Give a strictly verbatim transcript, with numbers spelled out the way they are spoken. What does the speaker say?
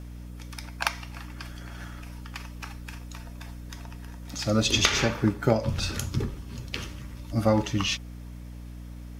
So let's just check we've got a voltage